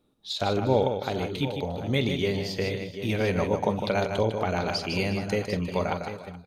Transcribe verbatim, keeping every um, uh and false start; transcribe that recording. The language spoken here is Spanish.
Salvó al equipo melillense y renovó contrato para la siguiente temporada.